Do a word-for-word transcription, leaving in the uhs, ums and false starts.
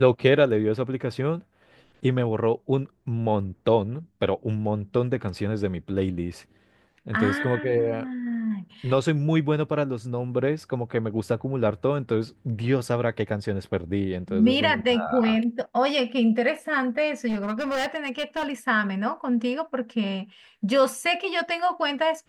Lo que era, le dio esa aplicación y me borró un montón, pero un montón de canciones de mi playlist. Entonces, como que Ah, no soy muy bueno para los nombres, como que me gusta acumular todo, entonces Dios sabrá qué canciones perdí. Entonces es mira, un... te ah, cuento. Oye, qué interesante eso. Yo creo que voy a tener que actualizarme, ¿no? Contigo porque yo sé que yo tengo cuenta de